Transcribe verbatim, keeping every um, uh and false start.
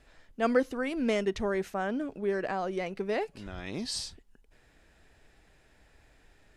Number three, Mandatory Fun, Weird Al Yankovic. Nice.